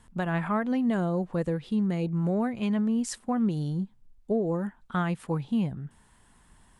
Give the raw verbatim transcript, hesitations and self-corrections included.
but I hardly know whether he made more enemies for me or I for him.